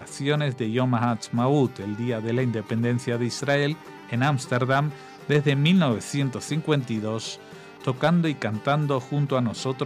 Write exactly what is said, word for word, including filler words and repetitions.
celebraciones de Yom HaAtzmaut, el Día de la Independencia de Israel, en Ámsterdam desde mil novecientos cincuenta y dos, tocando y cantando junto a nosotros